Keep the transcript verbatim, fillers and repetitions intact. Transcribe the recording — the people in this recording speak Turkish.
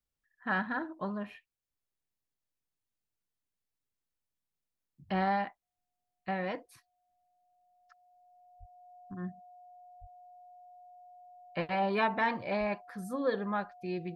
Hı hı, olur. Ee, evet. Hı. Ee, ya ben e, Kızılırmak diye bir